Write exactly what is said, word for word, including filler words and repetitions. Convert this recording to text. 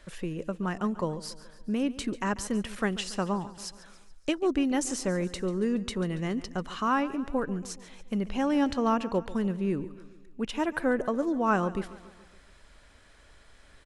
of my uncles, made to absent French savants, it will be necessary to allude to an event of high importance in a paleontological point of view, which had occurred a little while before